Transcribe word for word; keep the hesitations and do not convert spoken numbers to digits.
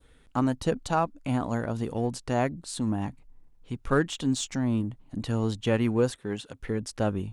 On the tip-top antler of the old stag sumac, he perched and strained until his jetty whiskers appeared stubby.